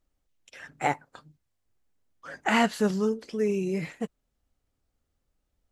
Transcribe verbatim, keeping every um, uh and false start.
A- Absolutely.